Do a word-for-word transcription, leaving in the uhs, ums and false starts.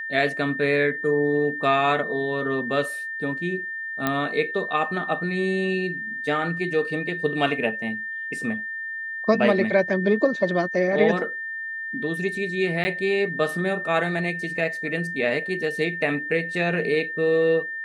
As compare to car और बस, क्योंकि अ, एक तो आप ना अपनी जान के जोखिम के खुद मालिक रहते हैं इसमें, खुद बाइक मालिक में। रहते हैं, बिल्कुल सच बात है यार ये तो। और दूसरी चीज ये है कि बस में और कार में मैंने एक चीज का एक्सपीरियंस किया है कि जैसे ही टेम्परेचर एक